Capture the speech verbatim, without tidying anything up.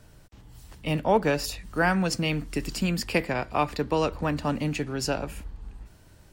In August, Graham was named the team's kicker after Bullock went on injured reserve.